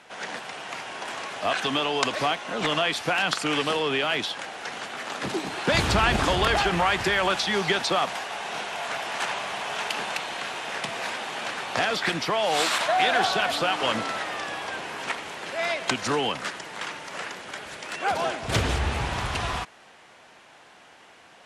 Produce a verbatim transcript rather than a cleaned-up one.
Up the middle of the puck. There's a nice pass through the middle of the ice. Big time collision right there. Let's see who gets up. Has control. Intercepts that one. To Drouin.